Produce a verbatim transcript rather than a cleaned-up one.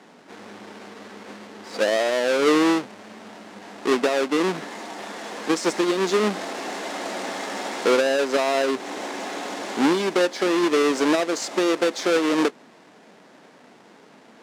So, here we go again. This is the engine. It has a new battery, there's another spare battery in the